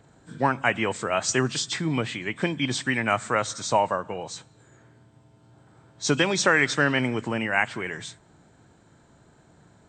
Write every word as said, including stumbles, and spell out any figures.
weren't ideal for us. They were just too mushy. They couldn't be discrete enough for us to solve our goals. So then we started experimenting with linear actuators.